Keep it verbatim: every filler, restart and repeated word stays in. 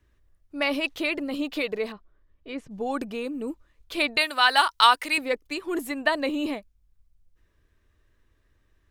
ਮੈਂ ਇਹ ਖੇਡ ਨਹੀਂ ਖੇਡ ਰਿਹਾ ਇਸ ਬੋਰਡ ਗੇਮ ਨੂੰ ਖੇਡਣ ਵਾਲਾ ਆਖਰੀ ਵਿਅਕਤੀ ਹੁਣ ਜ਼ਿੰਦਾ ਨਹੀਂ ਹੈ